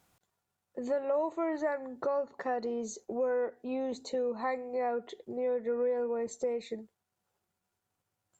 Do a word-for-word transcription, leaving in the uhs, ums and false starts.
The loafers and golf caddies were used to hang out near the railway station.